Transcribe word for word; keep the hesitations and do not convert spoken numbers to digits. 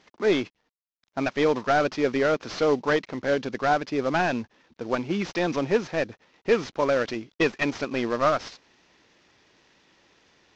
Me. And the field of gravity of the earth is so great compared to the gravity of a man, that when he stands on his head, his polarity is instantly reversed.